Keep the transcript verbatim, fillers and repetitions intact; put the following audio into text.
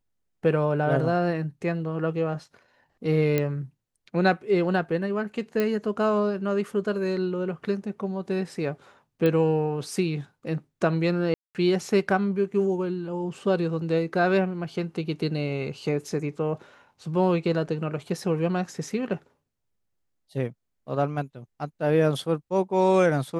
pero la claro. verdad entiendo lo que vas. Eh, una, eh, una pena igual que te haya tocado no disfrutar de lo de los clientes, como te decía, pero sí, eh, también eh, vi ese cambio que hubo en los usuarios, donde hay cada vez más gente que tiene headset y todo. Supongo que la tecnología se volvió más accesible. Sí, totalmente. Antes habían súper poco, eran súper